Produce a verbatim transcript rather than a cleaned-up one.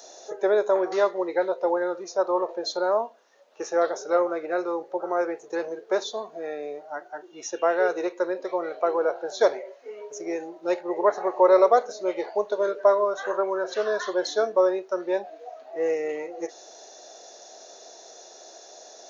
Efectivamente, estamos hoy día comunicando esta buena noticia a todos los pensionados, que se va a cancelar un aguinaldo de un poco más de veintitrés mil pesos eh, a, a, y se paga directamente con el pago de las pensiones. Así que no hay que preocuparse por cobrar la parte, sino que junto con el pago de sus remuneraciones, de su pensión, va a venir también eh,